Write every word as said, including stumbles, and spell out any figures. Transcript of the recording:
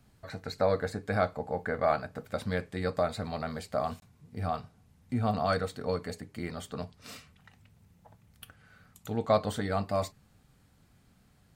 Että sitä oikeasti tehdä koko kevään, että pitäisi miettiä jotain semmoinen, mistä on ihan, ihan aidosti oikeasti kiinnostunut. Tulkaa tosiaan taas